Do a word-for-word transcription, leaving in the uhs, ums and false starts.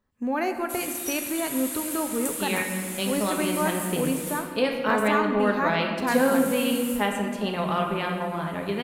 ᱢᱚᱬᱮ ᱜᱚᱴᱮᱡ ᱥᱴᱮᱴ ᱨᱮᱭᱟᱜ ᱧᱩᱛᱩᱢ ᱫᱚ ᱦᱩᱭᱩᱜ ᱠᱟᱱᱟ ᱳᱭᱮᱥᱴ Bengal, Odisha, If I ran the board right, Josie Pasantino, I'll be on the line. Are you there?